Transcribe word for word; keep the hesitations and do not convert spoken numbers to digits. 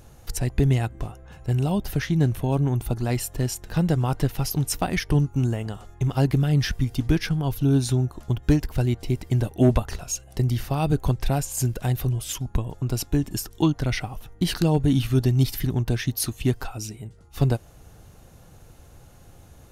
Zeit bemerkbar, denn laut verschiedenen Foren und Vergleichstests kann der Mate fast um zwei Stunden länger. Im Allgemeinen spielt die Bildschirmauflösung und Bildqualität in der Oberklasse, denn die Farbe, Kontrast sind einfach nur super und das Bild ist ultra scharf. Ich glaube, ich würde nicht viel Unterschied zu vier K sehen. Von der